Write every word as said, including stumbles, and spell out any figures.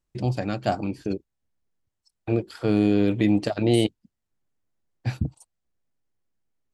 ต้องใส่หน้ากากมันคือมันคือรินจานี่